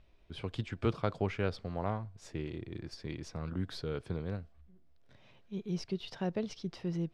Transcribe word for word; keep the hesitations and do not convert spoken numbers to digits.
sur qui tu peux te raccrocher à ce moment-là, c'est c'est c'est un luxe euh, phénoménal. Et est-ce que tu te rappelles ce qui te faisait